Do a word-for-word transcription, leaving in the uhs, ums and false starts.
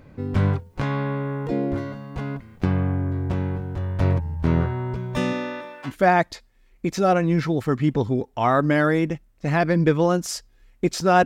In fact, it's not unusual for people who are married to have ambivalence. It's not